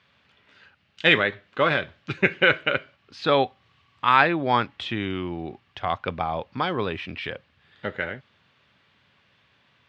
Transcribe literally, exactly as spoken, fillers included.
Anyway, go ahead. So I want to talk about my relationship. Okay.